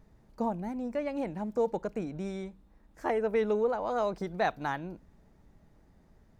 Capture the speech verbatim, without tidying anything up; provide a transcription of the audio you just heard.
ก่อนหน้านี้ก็ยังเห็นทำตัวปกติดีใครจะไปรู้ล่ะว่าเราคิดแบบนั้น